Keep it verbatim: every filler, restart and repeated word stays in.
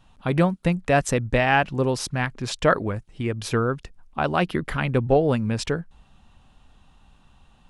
"I don't think that's a bad little smack to start with," he observed. "I like your kind of bowling, mister."